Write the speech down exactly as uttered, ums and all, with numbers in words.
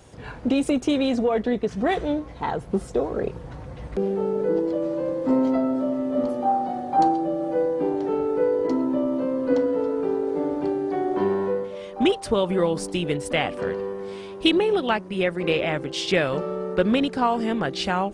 D C T V's Wardricus Britton has the story. Meet twelve-year-old Steven Stafford. He may look like the everyday average Joe, but many call him a child